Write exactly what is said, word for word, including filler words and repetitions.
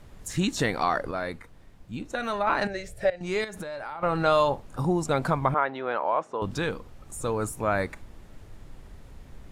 teaching art. Like, you've done a lot in these ten years that I don't know who's gonna come behind you and also do. So it's like,